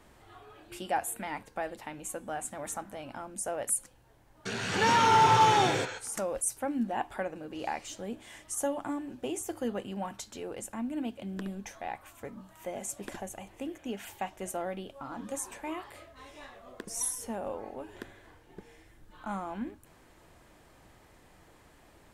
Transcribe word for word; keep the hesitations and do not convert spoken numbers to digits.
he got smacked by the time he said last no or something. Um, so it's no! So it's from that part of the movie, actually. So um, basically what you want to do is I'm gonna make a new track for this because I think the effect is already on this track. So um.